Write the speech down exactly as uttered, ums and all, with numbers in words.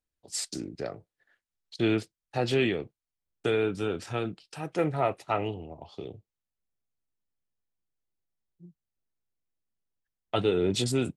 吃这样，就是它就有，对对对，它它但它的汤很好喝啊，对对，就是